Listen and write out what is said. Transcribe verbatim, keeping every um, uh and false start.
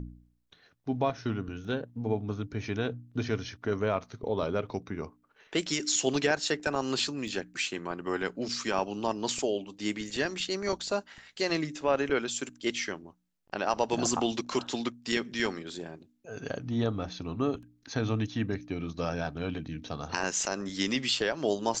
Bu başrolümüz de babamızın peşine dışarı çıkıyor ve artık olaylar kopuyor. Peki sonu gerçekten anlaşılmayacak bir şey mi? Hani böyle uf ya bunlar nasıl oldu diyebileceğim bir şey mi yoksa genel itibariyle öyle sürüp geçiyor mu? Hani "A, babamızı Ya, bulduk kurtulduk" diye diyor muyuz yani? ya diyemezsin onu. Sezon ikiyi bekliyoruz daha, yani öyle diyeyim sana. Ha, sen yeni bir şey ama olmaz